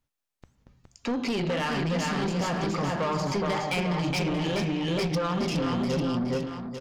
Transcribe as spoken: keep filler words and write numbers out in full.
Tutti i brani sono stati composti da Andy Gill e John King.